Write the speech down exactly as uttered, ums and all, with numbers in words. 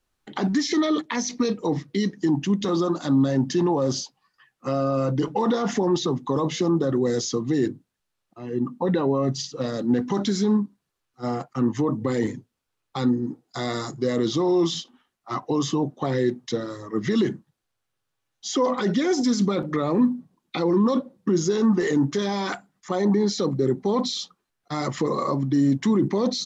additional aspect of it in two thousand nineteen was uh, the other forms of corruption that were surveyed. Uh, in other words, uh, nepotism uh, and vote buying. And uh, their results are also quite uh, revealing. So against this background, I will not present the entire findings of the reports, uh, for, of the two reports,